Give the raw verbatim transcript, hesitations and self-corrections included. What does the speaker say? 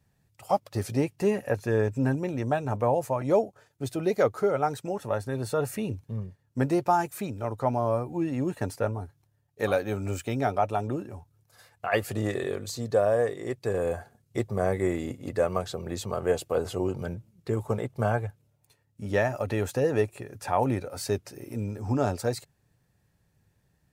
Drop det, for det er ikke det, at øh, den almindelige mand har behov for. Jo, hvis du ligger og kører langs motorvejsnettet, så er det fint. Mm. Men det er bare ikke fint, når du kommer ud i udkants Danmark. Eller du skal ikke engang ret langt ud, jo. Nej, fordi jeg vil sige, der er et, øh, et mærke i, i Danmark, som ligesom er ved at sprede sig ud, men det er jo kun et mærke. Ja, og det er jo stadigvæk tarveligt at sætte en et hundrede og halvtreds